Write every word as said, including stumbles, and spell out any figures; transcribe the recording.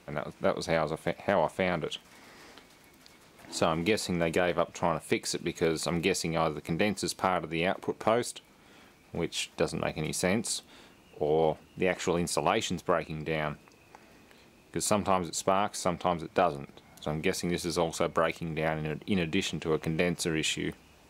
and that was, that was how I, how I found it. So I'm guessing they gave up trying to fix it, because I'm guessing either the condenser's part of the output post, which doesn't make any sense, or the actual insulation's breaking down, because sometimes it sparks, sometimes it doesn't. So I'm guessing this is also breaking down in, in addition to a condenser issue.